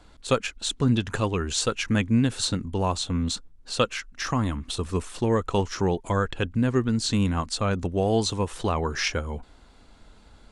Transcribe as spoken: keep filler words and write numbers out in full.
Such splendid colors, such magnificent blossoms, such triumphs of the floricultural art had never been seen outside the walls of a flower show.